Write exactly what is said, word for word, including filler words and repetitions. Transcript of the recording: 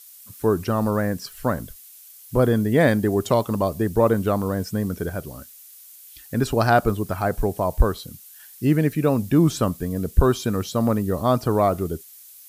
for Ja Morant's friend. But in the end, they were talking about, they brought in Ja Morant's name into the headline. And this is what happens with the high profile person. Even if you don't do something and the person or someone in your entourage or the